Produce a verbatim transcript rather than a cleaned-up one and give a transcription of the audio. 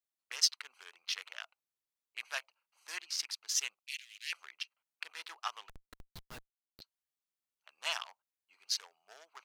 best converting checkout. In fact, thirty-six percent better on average compared to other listings. And now, you can sell more with